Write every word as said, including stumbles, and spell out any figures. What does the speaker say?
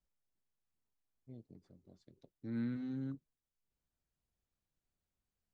れいてんさんパーセント。うーん。